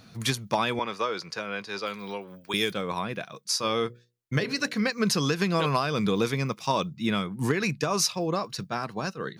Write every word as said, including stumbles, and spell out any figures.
just buy one of those and turn it into his own little weirdo hideout. So maybe the commitment to living on an island or living in the pod, you know, really does hold up to bad weather even.